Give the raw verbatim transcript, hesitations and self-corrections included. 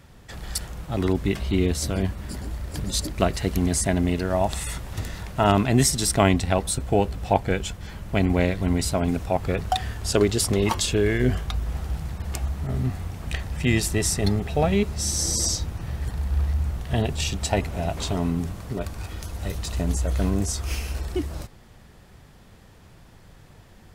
a little bit here, so just like taking a centimetre off. Um, and this is just going to help support the pocket when we're when we're sewing the pocket. So we just need to um, fuse this in place, and it should take about um, like eight to ten seconds.